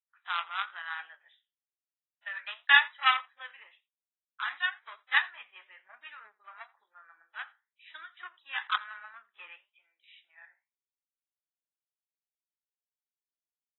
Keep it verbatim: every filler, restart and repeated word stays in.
sağlığa zararlıdır. Örnekler çoğaltılabilir. Ancak sosyal medya ve mobil uygulama kullanımında şunu çok iyi anlamamız gerektiğini düşünüyorum.